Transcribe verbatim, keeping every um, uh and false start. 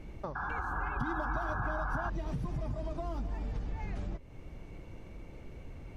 فيما بعد كانت فادي على السفرة في رمضان.